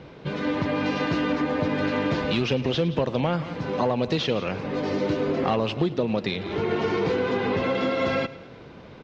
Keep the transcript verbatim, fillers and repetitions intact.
I us emplacem per demà a la mateixa hora, a les vuit del matí.